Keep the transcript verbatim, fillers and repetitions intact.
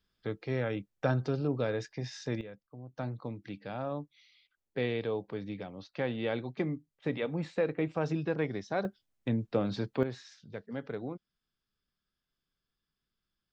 Creo que hay tantos lugares que sería como tan complicado, pero pues digamos que hay algo que m- sería muy cerca y fácil de regresar. Entonces, pues ya que me pregunto,